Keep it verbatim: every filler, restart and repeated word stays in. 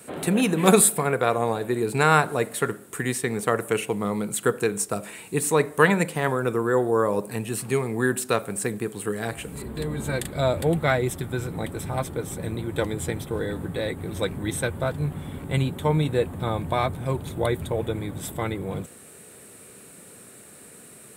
To me, the most fun about online video is not like sort of producing this artificial moment, scripted stuff. It's like bringing the camera into the real world and just doing weird stuff and seeing people's reactions. There was an uh, old guy I used to visit in like this hospice, and he would tell me the same story every day. It was like Reset Button, and he told me that um, Bob Hope's wife told him he was funny once.